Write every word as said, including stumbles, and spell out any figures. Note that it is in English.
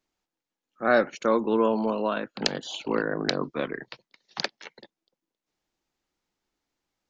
I have struggled all my life, and I swear I'm no better.